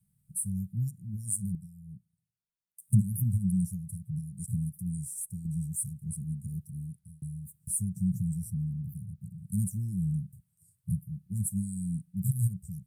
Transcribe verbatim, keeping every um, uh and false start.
So, like, what was it about? And oftentimes in the show I talk about just kind of three stages or cycles that we go through of searching, transitioning, and developing. And it's really a loop. Like, once we, we kind of hit a plateau